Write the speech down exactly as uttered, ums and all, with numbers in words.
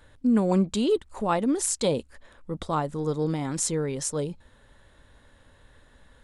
"No, indeed, quite a mistake," replied the little man seriously.